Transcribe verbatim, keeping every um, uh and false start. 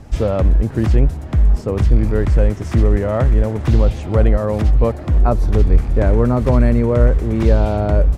It's um, increasing, so it's going to be very exciting to see where we are. You know, we're pretty much writing our own book. Absolutely, yeah, we're not going anywhere. We uh,